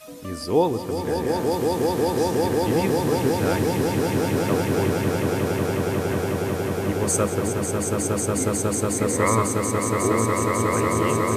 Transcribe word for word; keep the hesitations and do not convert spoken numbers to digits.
И золото, его